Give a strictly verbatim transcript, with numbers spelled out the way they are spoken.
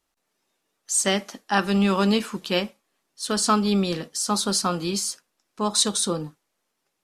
sept avenue René Fouquet, soixante-dix mille cent soixante-dix Port-sur-Saône